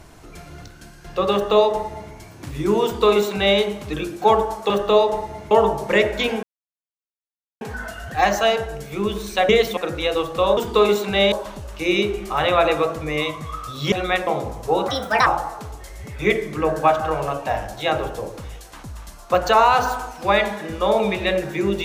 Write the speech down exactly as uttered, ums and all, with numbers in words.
तो दोस्तों व्यूज तो इसने रिकॉर्ड दोस्तों और ब्रेकिंग ऐसा व्यूज सडे कर दिया दोस्तों। तो इसने कि आने वाले वक्त में ये एलिमेंट बहुत ही बड़ा हिट ब्लॉकबस्टर होना है। जी हाँ दोस्तों, पचास पॉइंट नौ मिलियन व्यूज